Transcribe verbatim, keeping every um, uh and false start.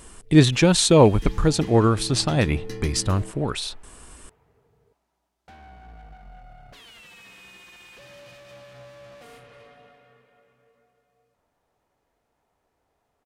It is just so with the present order of society based on force.